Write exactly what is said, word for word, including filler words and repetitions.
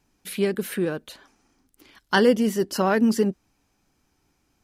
vier geführt. Alle diese Zeugen sind